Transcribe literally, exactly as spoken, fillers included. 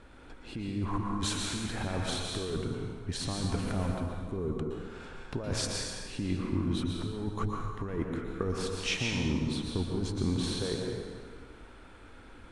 He whose feet have stood beside the fountain good, blessed he whose will could break earth's chains for wisdom's sake.